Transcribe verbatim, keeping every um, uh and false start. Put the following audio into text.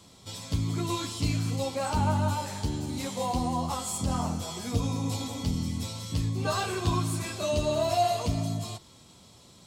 В глухих лугах его остановлю, нарву цветов.